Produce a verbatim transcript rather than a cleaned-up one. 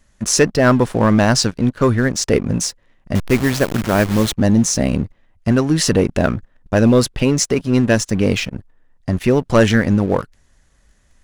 and sit down before a mass of incoherent statements and figures that would drive most men insane, and elucidate them by the most painstaking investigation, and feel a pleasure in the work.